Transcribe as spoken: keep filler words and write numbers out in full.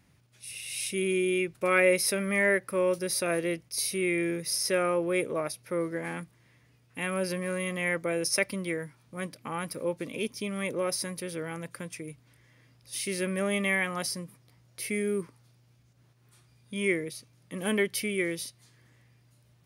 she, by some miracle, decided to sell a weight loss program and was a millionaire by the second year. Went on to open eighteen weight loss centers around the country. She's a millionaire in less than two years, in under two years.